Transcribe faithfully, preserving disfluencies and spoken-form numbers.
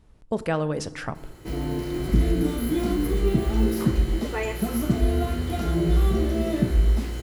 Well, Galloway's a Trump.